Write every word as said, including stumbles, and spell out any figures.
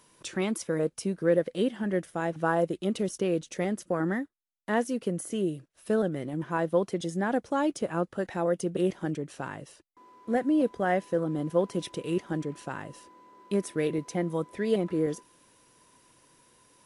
Transfer it to grid of eight hundred five via the interstage transformer. As you can see, filament and high voltage is not applied to output power to eight hundred five. Let me apply filament voltage to eight hundred five. It's rated ten volt three amperes.